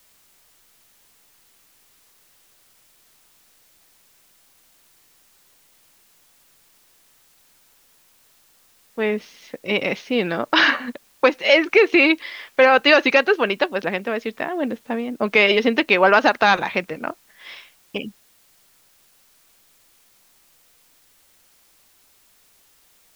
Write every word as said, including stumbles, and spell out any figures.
Pues eh, sí, ¿no? Pues es que sí, pero te digo, si cantas bonito, pues la gente va a decirte, ah, bueno, está bien. Aunque yo siento que igual vas a hartar a la gente, ¿no? Sí.